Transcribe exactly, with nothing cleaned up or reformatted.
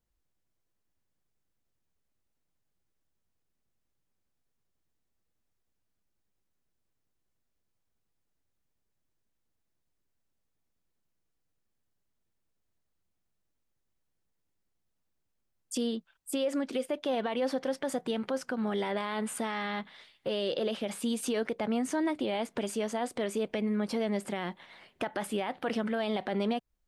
Sí, sí, es muy triste que varios otros pasatiempos como la danza, eh, el ejercicio, que también son actividades preciosas, pero sí dependen mucho de nuestra capacidad. Por ejemplo, en la pandemia.